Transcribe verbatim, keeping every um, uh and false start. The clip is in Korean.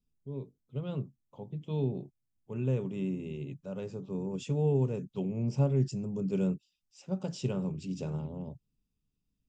그, 그러면 거기도 원래 우리나라에서도 시골에 농사를 짓는 분들은 새벽같이 일어나서 움직이잖아.